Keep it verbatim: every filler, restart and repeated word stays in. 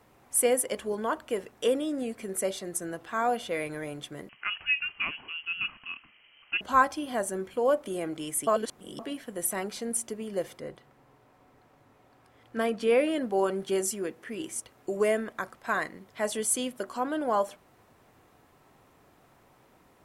says it will not give any new concessions in the power-sharing arrangement. The party has implored the M D C to lobby for the sanctions to be lifted. Nigerian-born Jesuit priest Uwem Akpan has received the Commonwealth